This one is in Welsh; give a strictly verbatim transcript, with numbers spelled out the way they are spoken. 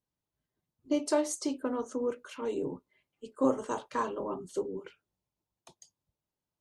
Nid oes digon o ddŵr croyw i gwrdd â'r galw am ddŵr.